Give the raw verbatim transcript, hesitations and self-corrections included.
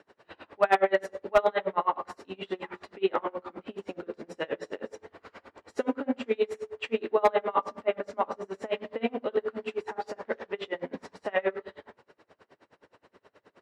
whereas well-known marks usually have to be on competing goods and services. Some countries treat well-known marks and famous marks as the same thing, other countries have separate provisions. So